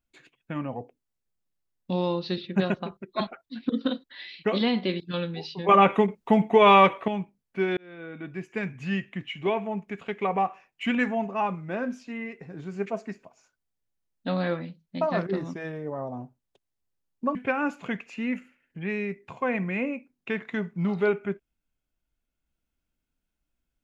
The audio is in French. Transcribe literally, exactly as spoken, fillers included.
C'est en Europe. Oh, c'est super ça. Oh. Il est intelligent, le monsieur. Voilà, comme, comme quoi, quand euh, le destin dit que tu dois vendre tes trucs là-bas, tu les vendras même si je ne sais pas ce qui se passe. Oui, oui, Ah, la vie, exactement. c'est... ouais, voilà. Donc, super instructif. J'ai trop aimé. Quelques nouvelles petites